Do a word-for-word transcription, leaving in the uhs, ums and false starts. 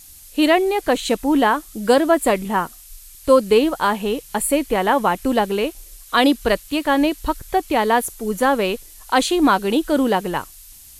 हिरण्यकश्यपूला गर्व चढला, तो देव आहे असे त्याला वाटू लागले आणि प्रत्येकाने फक्त त्यालाच पूजावे अशी मागणी करू लागला.